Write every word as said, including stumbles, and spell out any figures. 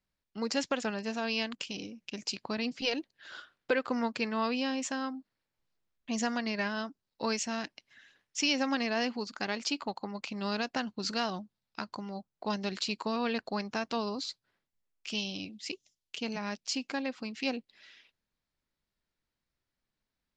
Muchas personas ya sabían que, que el chico era infiel, pero como que no había esa, esa manera o esa, sí, esa manera de juzgar al chico, como que no era tan juzgado a como cuando el chico le cuenta a todos que sí, que la chica le fue infiel.